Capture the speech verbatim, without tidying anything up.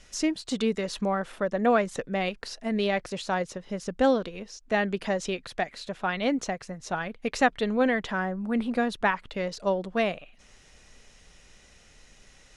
seems to do this more for the noise it makes and the exercise of his abilities than because he expects to find insects inside, except in wintertime when he goes back to his old ways.